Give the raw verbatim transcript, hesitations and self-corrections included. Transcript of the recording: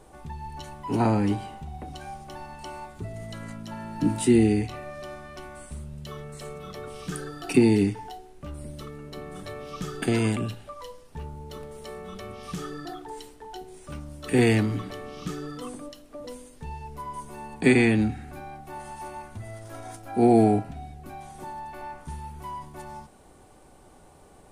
I J K L M N O